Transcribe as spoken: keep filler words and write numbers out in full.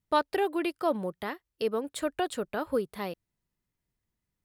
ପତ୍ରଗୁଡ଼ିକ ମୋଟା ଏବଂ ଛୋଟ ଛୋଟ ହୋଇଥାଏ ।